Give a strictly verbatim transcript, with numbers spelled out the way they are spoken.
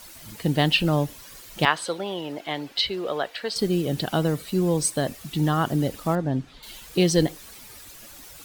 conventional gasoline and to electricity and to other fuels that do not emit carbon is an